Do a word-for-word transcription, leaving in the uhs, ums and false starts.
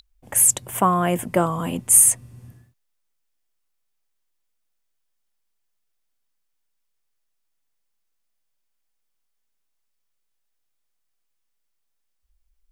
Next five guides.